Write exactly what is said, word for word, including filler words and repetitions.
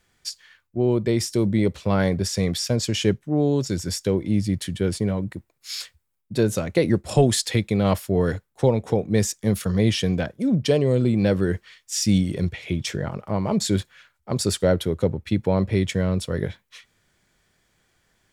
will they still be applying the same censorship rules? Is it still easy to just, you know, just uh, get your post taken off for quote unquote misinformation that you genuinely never see in Patreon? Um, I'm su- I'm subscribed to a couple people on Patreon, so I guess